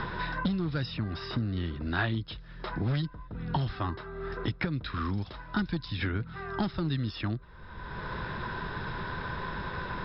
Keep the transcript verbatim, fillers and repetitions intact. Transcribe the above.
Innovation signée Nike, oui, enfin. Et comme toujours, un petit jeu en fin d'émission.